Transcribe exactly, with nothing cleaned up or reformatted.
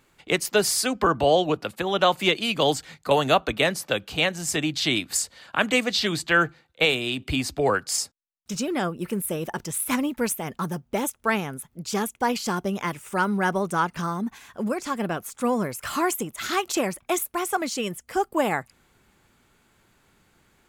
It's the Super Bowl with the Philadelphia Eagles going up against the Kansas City Chiefs. I'm David Schuster, A P Sports. Did you know you can save up to seventy percent on the best brands just by shopping at from rebel dot com? We're talking about strollers, car seats, high chairs, espresso machines, cookware.